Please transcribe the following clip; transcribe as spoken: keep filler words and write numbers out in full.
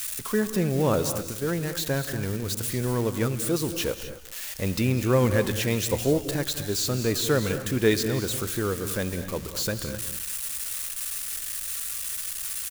The queer thing was that the very next afternoon was the funeral of young Fizzlechip, and Dean Drone had to change the whole text of his Sunday sermon at two days' notice for fear of offending public sentiment.